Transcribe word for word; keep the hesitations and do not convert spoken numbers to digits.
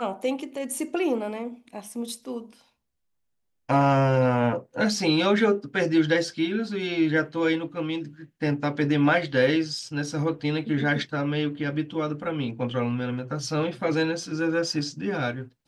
Não, tem que ter disciplina, né? Acima de tudo. Ah, assim, hoje eu perdi os dez quilos e já estou aí no caminho de tentar perder mais dez nessa rotina que já está meio que habituada para mim, controlando minha alimentação e fazendo esses exercícios diários.